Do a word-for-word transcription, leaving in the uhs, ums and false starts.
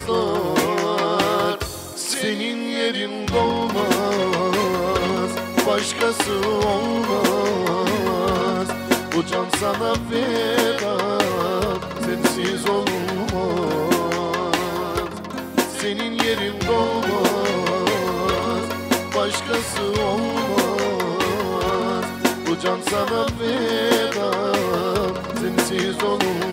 Senin yerin dolmaz, başkası olmaz. Bu can sana feda, sensiz olmaz. Senin yerin dolmaz, başkası olmaz. Bu can sana feda, sensiz olmaz.